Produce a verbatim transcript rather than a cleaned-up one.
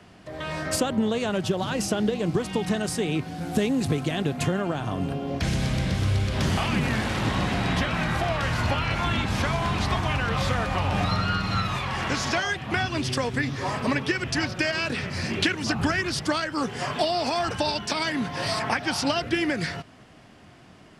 Suddenly, on a July Sunday in Bristol, Tennessee, things began to turn around. Oh, yeah. June fourth finally shows the winner's circle. This is Eric Medlin's trophy. I'm going to give it to his dad. Kid was the greatest driver, all hard of all time. I just loved him. And